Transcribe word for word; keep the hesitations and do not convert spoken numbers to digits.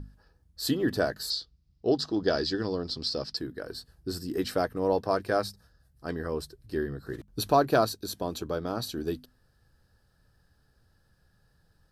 Senior techs, old school guys, you're going to learn some stuff too, guys. This is the H V A C Know-It-All podcast. I'm your host, Gary McCready. This podcast is sponsored by Master. They